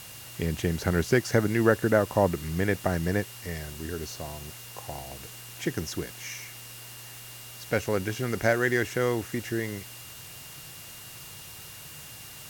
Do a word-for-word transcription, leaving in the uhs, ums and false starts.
And James Hunter six have a new record out called Minute by Minute, and we heard a song called Chicken Switch. Special edition of the Pat Radio Show featuring